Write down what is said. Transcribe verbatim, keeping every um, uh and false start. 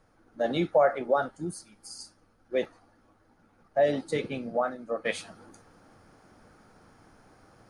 The new party won two seats, with Hale taking one in rotation.